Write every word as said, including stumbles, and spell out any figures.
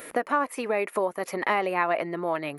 The party rode forth at an early hour in the morning.